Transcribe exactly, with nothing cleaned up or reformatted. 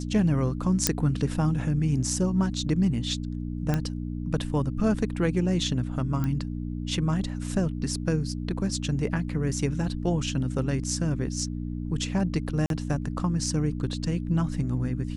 General consequently found her means so much diminished that, but for the perfect regulation of her mind, she might have felt disposed to question the accuracy of that portion of the late service which had declared that the commissary could take nothing away with